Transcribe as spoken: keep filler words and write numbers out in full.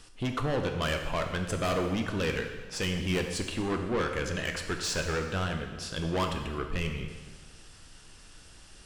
He called at my apartment about a week later, saying he had secured work as an expert setter of diamonds and wanted to repay me.